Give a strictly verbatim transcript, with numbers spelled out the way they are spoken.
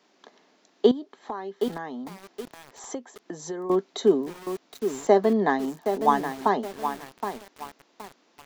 eight five nine, six zero two, seven nine one five.